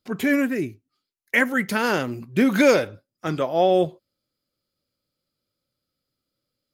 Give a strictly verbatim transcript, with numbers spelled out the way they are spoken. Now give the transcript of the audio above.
opportunity every time. Do good unto all